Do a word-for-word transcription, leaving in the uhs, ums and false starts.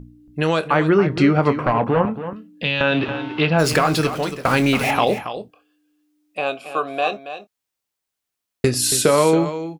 You know what? I really, I really do have do a problem, problem, and it has gotten to the point that I need help. help. And for men, is so